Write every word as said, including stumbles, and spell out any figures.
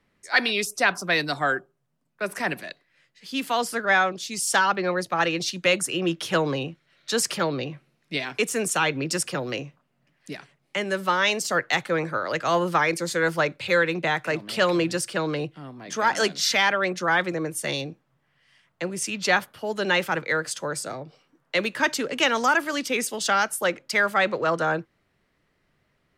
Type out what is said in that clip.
I mean, you stab somebody in the heart. That's kind of it. He falls to the ground. She's sobbing over his body, and she begs Amy, kill me. Just kill me. Yeah. It's inside me. Just kill me. Yeah. And the vines start echoing her. Like, all the vines are sort of, like, parroting back, like, kill me, kill me, kill me. just kill me. Oh, my Dri- God. Like, shattering, driving them insane. And we see Jeff pull the knife out of Eric's torso. And we cut to, again, a lot of really tasteful shots, like, terrifying but well done.